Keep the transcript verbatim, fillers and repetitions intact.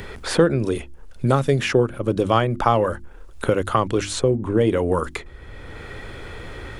Certainly, nothing short of a divine power could accomplish so great a work.